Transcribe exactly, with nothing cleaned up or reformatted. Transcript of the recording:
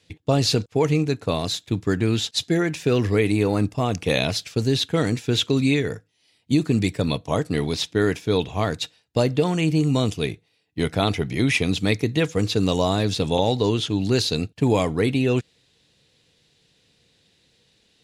by supporting the cost to produce Spirit-Filled Radio and podcast for this current fiscal year. You can become a partner with Spirit-Filled Hearts by donating monthly. Your contributions make a difference in the lives of all those who listen to our radio